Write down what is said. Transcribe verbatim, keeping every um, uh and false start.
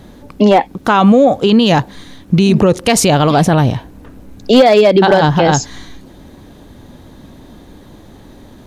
Iya. Kamu ini ya di broadcast ya kalau nggak salah ya? Iya iya di broadcast. Ha, ha, ha.